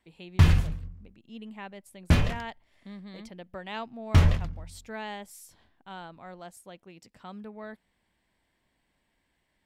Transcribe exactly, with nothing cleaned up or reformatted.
behaviors, like maybe eating habits, things like that. Mm-hmm. They tend to burn out more, have more stress, um, are less likely to come to work.